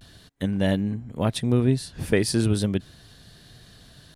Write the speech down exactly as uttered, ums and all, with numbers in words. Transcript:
and then watching movies. Faces was in between.